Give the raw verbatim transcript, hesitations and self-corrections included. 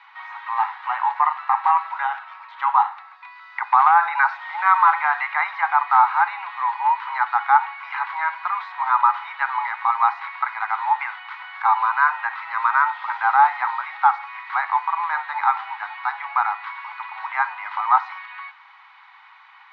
Setelah flyover Tapal Kuda diuji coba, Kepala Dinas Bina Marga D K I Jakarta Hari Nugroho menyatakan pihaknya terus mengamati dan mengevaluasi pergerakan mobil, keamanan dan kenyamanan pengendara yang melintas di flyover Lenteng Agung dan Tanjung Barat untuk kemudian dievaluasi.